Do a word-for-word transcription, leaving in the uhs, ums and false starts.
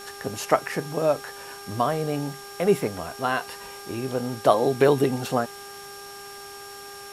construction work, mining, anything like that, even dull buildings like